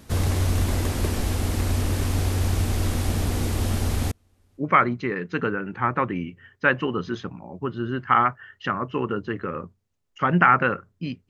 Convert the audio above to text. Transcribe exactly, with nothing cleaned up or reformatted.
无法理解这个人他到底在做的是什么，或者是他想要做的这个传达的意